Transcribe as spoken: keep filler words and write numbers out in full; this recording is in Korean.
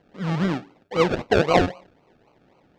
일이 엑소가